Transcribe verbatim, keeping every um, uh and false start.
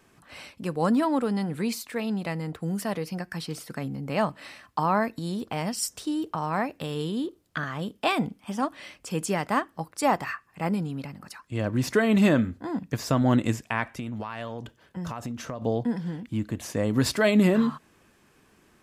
이게 원형으로는 restrain이라는 동사를 생각하실 수가 있는데요. R-E-S-T-R-A-I-N 해서 제지하다, 억제하다 라는 의미라는 거죠. Yeah, restrain him. 음. If someone is acting wild, 음. causing trouble, 음흠. you could say restrain him.